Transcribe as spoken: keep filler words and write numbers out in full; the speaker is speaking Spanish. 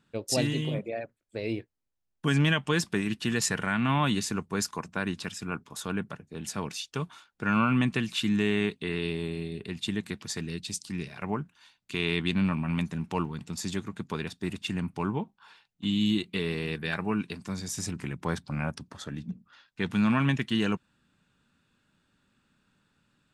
Pero ¿cuál tipo Sí, debería pedir? pues mira, puedes pedir chile serrano y ese lo puedes cortar y echárselo al pozole para que dé el saborcito, pero normalmente el chile, eh, el chile que pues se le echa es chile de árbol, que viene normalmente en polvo, entonces yo creo que podrías pedir chile en polvo y eh, de árbol, entonces ese es el que le puedes poner a tu pozolito, que pues normalmente aquí ya lo